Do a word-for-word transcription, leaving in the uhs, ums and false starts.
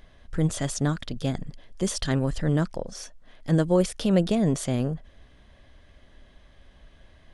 Princess knocked again, this time with her knuckles, and the voice came again, saying,